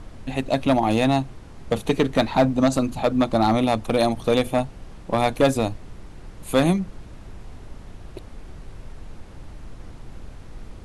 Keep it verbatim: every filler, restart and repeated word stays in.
ريحة أكلة معينة بفتكر كان حد مثلا صاحبنا كان عاملها بطريقة مختلفة، وهكذا. فاهم؟